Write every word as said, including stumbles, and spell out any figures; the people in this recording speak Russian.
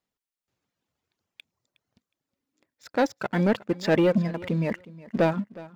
Сказка о мертвой царевне, например, да.